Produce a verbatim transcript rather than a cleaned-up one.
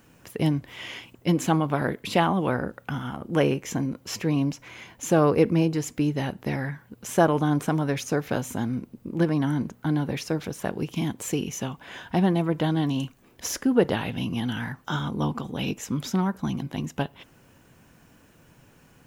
in in some of our shallower uh, lakes and streams. So it may just be that they're settled on some other surface and living on another surface that we can't see. So I haven't ever done any scuba diving in our uh, local lakes, some snorkeling and things, but